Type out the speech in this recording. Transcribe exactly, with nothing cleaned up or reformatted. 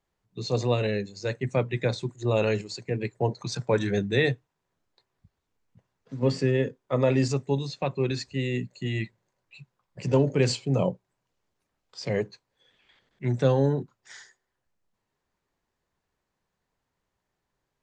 das suas laranjas é quem fabrica suco de laranja, você quer ver quanto que você pode vender, você analisa todos os fatores que, que, que, que dão o preço final, certo? Então,